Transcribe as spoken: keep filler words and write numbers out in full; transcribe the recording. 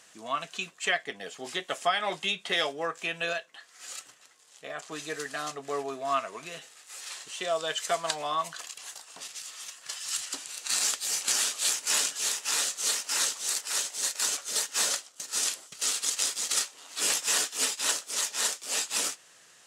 You want to keep checking this. We'll get the final detail work into it after we get her down to where we want her. We'll get, see how that's coming along?